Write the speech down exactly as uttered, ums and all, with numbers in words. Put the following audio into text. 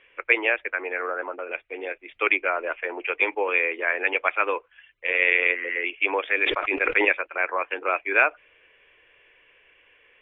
peñas, que también era una demanda de las peñas histórica de hace mucho tiempo. Eh, ya el año pasado eh, hicimos el espacio Interpeñas a traerlo al centro de la ciudad.